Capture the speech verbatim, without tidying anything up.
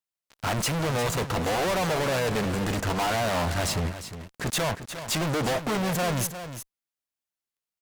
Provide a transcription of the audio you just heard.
안 챙겨 먹어서 더 먹어라 먹어라 해야 되는 분들이 더 많아요, 사실. 그쵸? 지금 뭐 먹고 있는 사람 있